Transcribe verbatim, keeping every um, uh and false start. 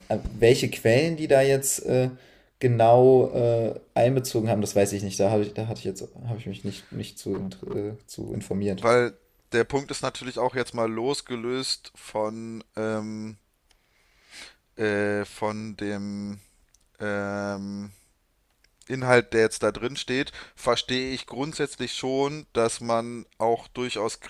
welche Quellen die da jetzt äh, genau äh, einbezogen haben, das weiß ich nicht. Da habe ich, da hatte ich jetzt, habe ich mich nicht, nicht zu, äh, zu informiert. Weil der Punkt ist natürlich auch jetzt mal losgelöst von, ähm, äh, von dem ähm, Inhalt, der jetzt da drin steht, verstehe ich grundsätzlich schon, dass man auch durchaus